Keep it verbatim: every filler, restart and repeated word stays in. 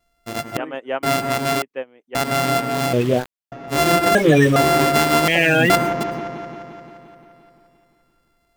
Ya me, ya me hiciste mi, ya me... Ya.